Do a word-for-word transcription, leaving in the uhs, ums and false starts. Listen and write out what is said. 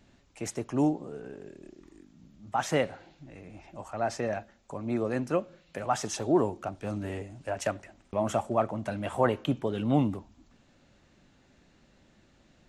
que este club eh, va a ser, eh, ojalá sea conmigo dentro, pero va a ser seguro campeón de, de la Champions. Vamos a jugar contra el mejor equipo del mundo.